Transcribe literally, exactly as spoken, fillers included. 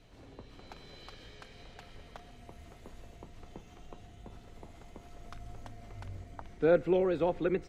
Third floor is off limits